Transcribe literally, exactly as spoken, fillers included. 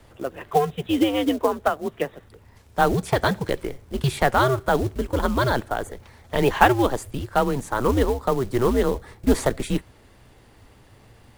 मतलब है, कौन सी चीजें हैं जिनको हम तागूत कह सकते हैं? तागूत शैतान को कहते हैं। देखिए शैतान और तागूत बिल्कुल हम माना अल्फाज हैं, यानी हर वो हस्ती, खा वो इंसानों में हो खा वो जिनों में हो, जो सरकशी